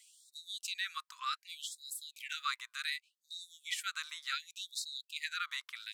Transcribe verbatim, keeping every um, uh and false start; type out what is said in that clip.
ಯೋಚನೆ ಮತ್ತು ಆತ್ಮವಿಶ್ವಾಸ ದೃಢವಾಗಿದ್ದರೆ ನೀವು ವಿಶ್ವದಲ್ಲಿ ಯಾವುದೇ ವಿಷಯಕ್ಕೆ ಹೆದರಬೇಕಿಲ್ಲ.